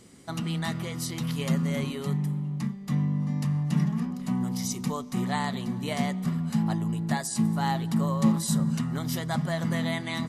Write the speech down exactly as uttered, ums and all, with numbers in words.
Bambina che ci chiede aiuto, non ci si può tirare indietro, all'unità si fa ricorso, non c'è da perdere neanche